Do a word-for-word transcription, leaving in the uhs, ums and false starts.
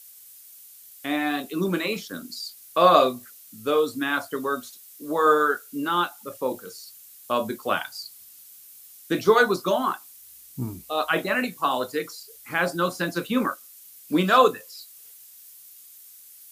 and illuminations of those masterworks were not the focus of the class. The joy was gone. Hmm. Uh, identity politics has no sense of humor. We know this.